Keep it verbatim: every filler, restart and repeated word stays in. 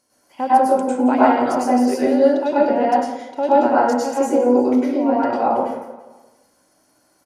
Herzog von Thun Bayern aus Weißöl, Teudebert, Teudewald, Tassilo und Grünwald auf.